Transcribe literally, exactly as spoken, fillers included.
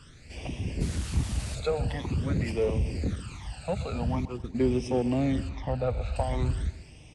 Still getting windy though. Hopefully the wind doesn't do this all night. Hard to have a fire.